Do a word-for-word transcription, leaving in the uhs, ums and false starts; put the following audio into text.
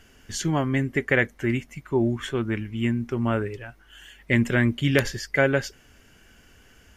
Es sumamente característico uso del viento-madera, en tranquilas escalas.